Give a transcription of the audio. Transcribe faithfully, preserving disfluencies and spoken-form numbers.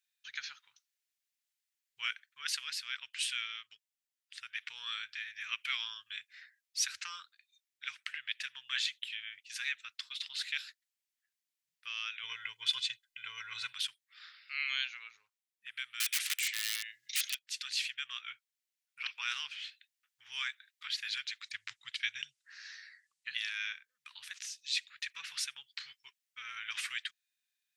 truc à faire quoi. Ouais, ouais, c'est vrai, c'est vrai. En plus, euh, bon, ça dépend euh, des, des rappeurs, hein, mais certains, leur plume est tellement magique que- qu'ils arrivent à te retranscrire bah, leur, leur ressenti, leur- leurs émotions. Hmm, ouais, je vois, je vois. Et même, euh, des fois, tu tu te- t'identifies même à eux. Genre, par exemple, moi, quand j'étais jeune, j'écoutais beaucoup de P N L. Et euh, bah, en fait, j'écoutais pas forcément pour euh, leur flow et tout.